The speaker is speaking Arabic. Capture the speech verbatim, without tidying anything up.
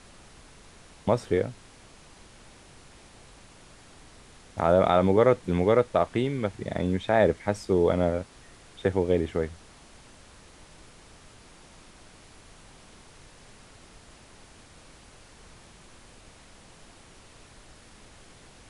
مصري اه. على على مجرد مجرد تعقيم ما في يعني، مش عارف، حاسه انا شايفه غالي شويه.